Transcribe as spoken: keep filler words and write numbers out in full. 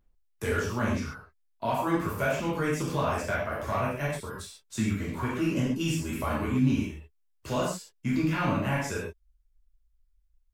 There's Grainger, offering professional-grade supplies backed by product experts so you can quickly and easily find what you need. Plus, you can count on access